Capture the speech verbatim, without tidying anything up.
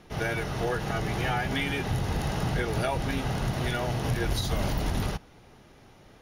that important. I mean, yeah, I need it. It'll help me. You know, it's uh,